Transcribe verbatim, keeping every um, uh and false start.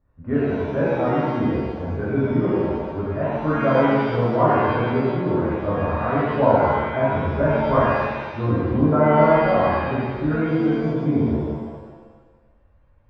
Get the set ideas and visit dealers with expert guidance for wireless video viewers of the highest quality at the best price. Go to Blue Nile dot com to experience this convenience.